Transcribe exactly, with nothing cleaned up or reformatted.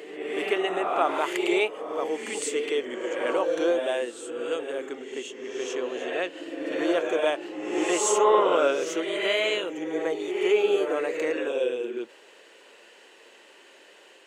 et qu'elle n'est même pas marquée par aucune séquelle du péché. Alors que ben, nous sommes de la communauté du péché originel, ça veut dire que ben, nous laissons euh, solidaires d'une humanité dans laquelle euh, le